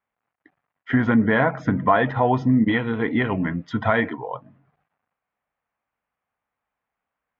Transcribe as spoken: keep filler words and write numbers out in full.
Für sein Werk sind Waldhausen mehrere Ehrungen zuteil geworden.